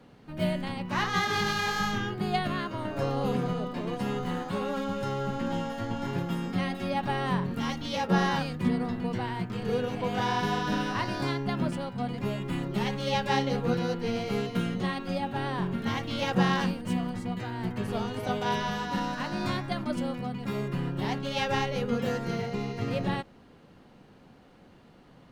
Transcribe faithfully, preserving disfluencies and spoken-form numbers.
Nadia